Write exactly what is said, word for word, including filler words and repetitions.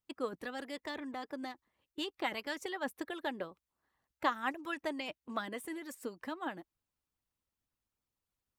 ഈ ഗോത്രവർഗ്ഗക്കാർ ഉണ്ടാക്കുന്ന ഈ കരകൗശല വസ്തുക്കൾ കണ്ടോ? കാണുമ്പോൾ തന്നെ മനസ്സിനൊരു സുഖമാണ്.